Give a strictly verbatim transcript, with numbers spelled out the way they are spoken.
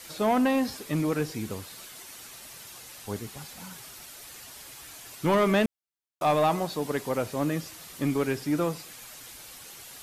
Corazones endurecidos. Puede pasar. Normalmente hablamos sobre corazones endurecidos